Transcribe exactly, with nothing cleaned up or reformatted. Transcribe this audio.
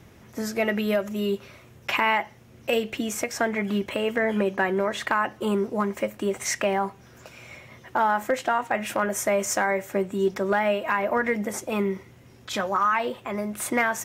This is going to be of the Cat A P six hundred D paver made by Norscot in one fiftieth scale. Uh, first off, I just want to say sorry for the delay. I ordered this in July and it's now